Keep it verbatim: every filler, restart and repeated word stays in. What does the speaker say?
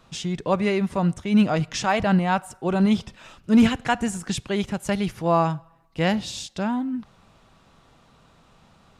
Unterschied, ob ihr eben vom Training euch gescheit ernährt oder nicht. Und ich hatte gerade dieses Gespräch tatsächlich vor gestern,